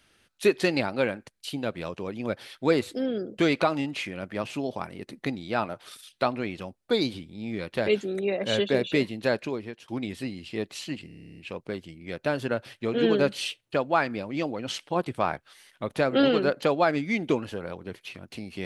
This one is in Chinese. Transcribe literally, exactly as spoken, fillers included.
这这两个人听的比较多，因为我也是对钢琴曲呢比较舒缓，也跟你一样的，当做一种背景音乐，在背景音乐是是是背景在做一些处理自己一些事情的时候背景音乐。但是呢，有如果在、嗯、在外面，因为我用 Spotify 啊、呃，在如果在、嗯、在外面运动的时候呢，我就喜欢听一些。